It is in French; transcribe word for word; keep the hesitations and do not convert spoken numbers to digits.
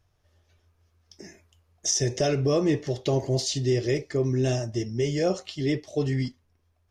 Cet album est pourtant considéré comme l'un des meilleurs qu'il ait produit.